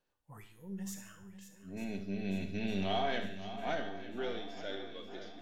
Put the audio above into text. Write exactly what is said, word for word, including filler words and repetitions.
or you'll miss out. Mm-hmm, mm-hmm. I am, I am really excited about this.